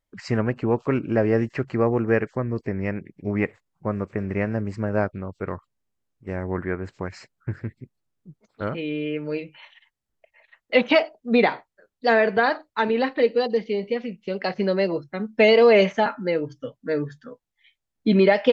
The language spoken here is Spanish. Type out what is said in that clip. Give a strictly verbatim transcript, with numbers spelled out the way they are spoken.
si no me equivoco, le había dicho que iba a volver cuando tenían, hubie- cuando tendrían la misma edad, ¿no? Pero ya volvió después, ¿no? Sí, muy. Es que, mira, la verdad, a mí las películas de ciencia ficción casi no me gustan, pero esa me gustó, me gustó. Y mira que